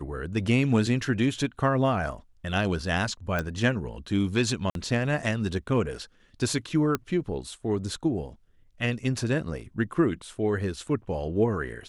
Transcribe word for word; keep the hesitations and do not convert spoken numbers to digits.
Afterward, the game was introduced at Carlisle, and I was asked by the general to visit Montana and the Dakotas to secure pupils for the school and, incidentally, recruits for his football warriors.